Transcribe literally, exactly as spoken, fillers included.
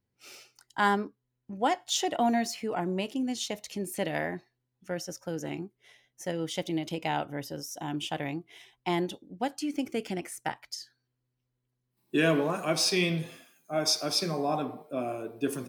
Um, what should owners who are making this shift consider versus closing? So shifting to takeout versus um, shuttering. And what do you think they can expect? Yeah, well, I've seen I've, I've seen a lot of uh, different